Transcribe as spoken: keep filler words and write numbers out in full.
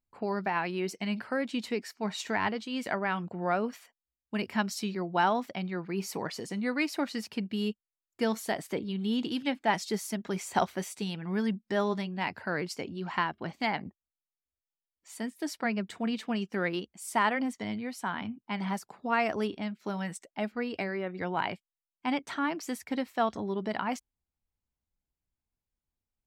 core values and encourage you to explore strategies around growth when it comes to your wealth and your resources. And your resources could be skill sets that you need, even if that's just simply self-esteem and really building that courage that you have within. Since the spring of twenty twenty-three, Saturn has been in your sign and has quietly influenced every area of your life. And at times, this could have felt a little bit isolating.